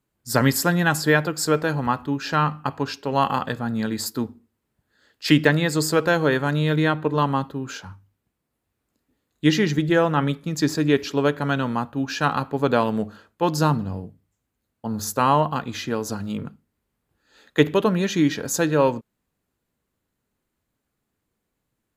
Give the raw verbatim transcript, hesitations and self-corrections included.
Zamyslenie na sviatok svätého Matúša, apoštola a evanjelistu. Čítanie zo svätého evanjelia podľa Matúša. Ježiš videl na mytnici sedieť človeka menom Matúša a povedal mu: Poď za mnou. On vstal a išiel za ním. Keď potom Ježiš sedel v